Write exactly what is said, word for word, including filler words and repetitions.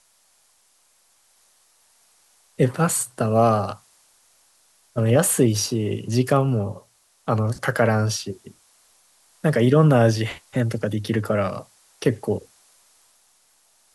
え、パスタは、あの、安いし、時間も、あの、かからんし、なんかいろんな味変とかできるから、結構